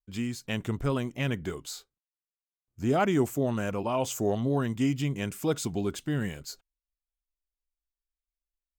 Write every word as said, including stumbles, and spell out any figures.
and compelling anecdotes. The audio format allows for a more engaging and flexible experience.